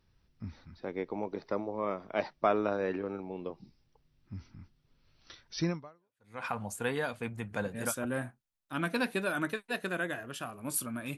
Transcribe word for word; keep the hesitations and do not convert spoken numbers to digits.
Uh-huh. O sea que como que estamos a, a espaldas de ellos en el mundo. Uh-huh. Sin embargo الراحة المصرية في ابن البلد. يا سلام. انا كده كده انا كده كده راجع يا باشا على مصر. انا ايه